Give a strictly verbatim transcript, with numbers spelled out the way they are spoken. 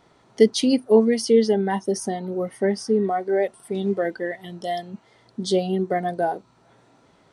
The chief overseers of Mattheson were firstly Margaret Freinberger and then Jane Barnegat.